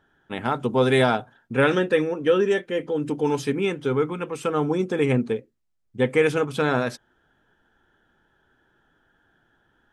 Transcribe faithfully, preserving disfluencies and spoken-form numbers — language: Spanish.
manejar. Tú podrías, realmente, en un- yo diría que con tu conocimiento, yo veo que una persona muy inteligente, ya que eres una persona